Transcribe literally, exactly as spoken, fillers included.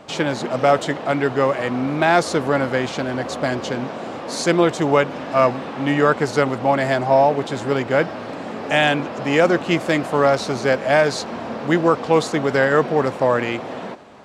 Is about to undergo a massive renovation and expansion, similar to what uh, New York has done with Moynihan Hall, which is really good. And the other key thing for us is that as we work closely with our airport authority,